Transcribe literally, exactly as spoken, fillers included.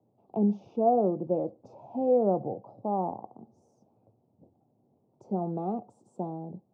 and showed their terrible claws, till Max said,